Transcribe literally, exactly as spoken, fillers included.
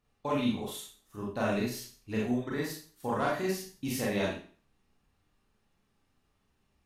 olivos, frutales, legumbres, forrajes y cereal.